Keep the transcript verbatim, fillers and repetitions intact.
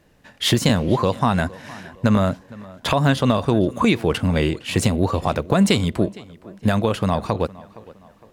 实现无核化呢？那么朝韩首脑会晤会否成为实现无核化的关键一步？两国首脑跨过